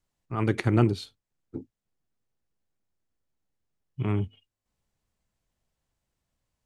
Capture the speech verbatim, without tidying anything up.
عندك هرنانديز. مم.